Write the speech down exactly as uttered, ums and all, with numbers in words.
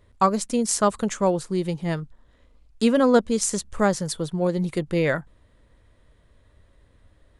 Augustine's self-control was leaving him. Even Alypius' presence was more than he could bear.